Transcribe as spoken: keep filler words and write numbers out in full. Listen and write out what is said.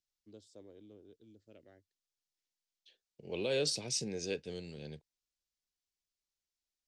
ده السما، ايه اللي إيه اللي فرق معاك؟ والله يا اسطى حاسس اني زهقت منه يعني.